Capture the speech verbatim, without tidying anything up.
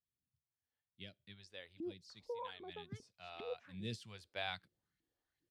Yep, it was there. He played sixty-nine minutes, uh, and this was back